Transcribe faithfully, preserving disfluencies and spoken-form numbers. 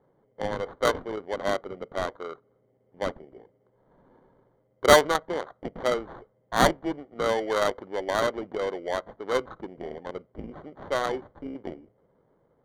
and especially with what happened in the Packer-Viking game. But I was knocked down because I didn't know where I could reliably go to watch the Redskin game on a decent-sized T V